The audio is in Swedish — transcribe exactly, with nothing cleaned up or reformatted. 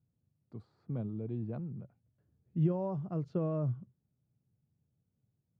då smäller det igen där. Ja, alltså